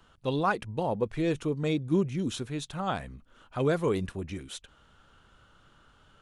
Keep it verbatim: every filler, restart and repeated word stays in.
The light Bob appears to have made good use of his time, however introduced.